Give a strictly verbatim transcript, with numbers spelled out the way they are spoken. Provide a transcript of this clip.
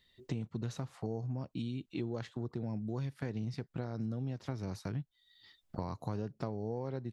tempo dessa forma e eu acho que eu vou ter uma boa referência para não me atrasar, sabe? Ó, acordar de tal hora, de